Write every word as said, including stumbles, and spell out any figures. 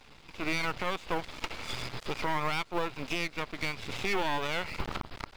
to the intercoastal. So throwing Rapalas and jigs up against the seawall there.